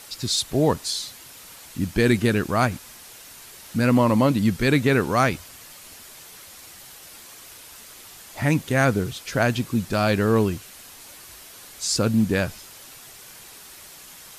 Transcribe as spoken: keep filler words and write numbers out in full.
It's to sports. You better get it right. Met him on a Monday. You better get it right. Hank Gathers tragically died early. Sudden death.